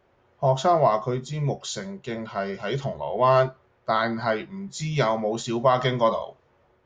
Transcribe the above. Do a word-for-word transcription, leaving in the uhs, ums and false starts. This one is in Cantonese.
學生話佢知木城徑係喺銅鑼灣，但係唔知有冇小巴經嗰度